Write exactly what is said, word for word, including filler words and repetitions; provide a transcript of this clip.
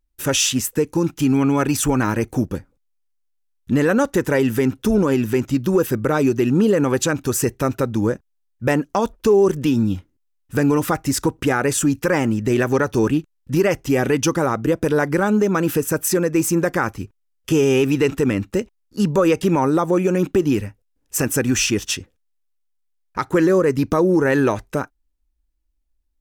fasciste continuano a risuonare cupe. Nella notte tra il ventuno e il ventidue febbraio del millenovecentosettantadue, ben otto ordigni vengono fatti scoppiare sui treni dei lavoratori diretti a Reggio Calabria per la grande manifestazione dei sindacati, che evidentemente i boia chi molla vogliono impedire, senza riuscirci. A quelle ore di paura e lotta,